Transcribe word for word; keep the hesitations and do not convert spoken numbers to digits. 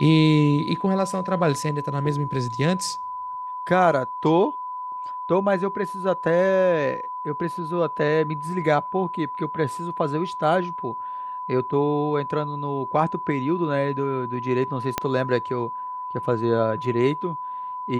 E, e com relação ao trabalho, você ainda tá na mesma empresa de antes? Cara, tô, tô, mas eu preciso até, eu preciso até me desligar. Por quê? Porque eu preciso fazer o estágio, pô. Eu tô entrando no quarto período, né, do, do direito. Não sei se tu lembra que eu, que eu fazia direito.